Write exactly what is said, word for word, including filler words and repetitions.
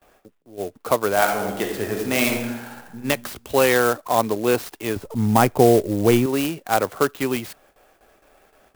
we'll cover that when we get to his name. Next player on the list is Michael Whaley out of Hercules